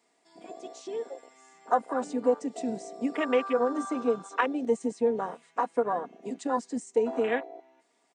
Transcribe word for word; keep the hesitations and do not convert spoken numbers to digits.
You get to choose. Of course you get to choose. You can make your own decisions. I mean, this is your life. After all, you chose to stay here.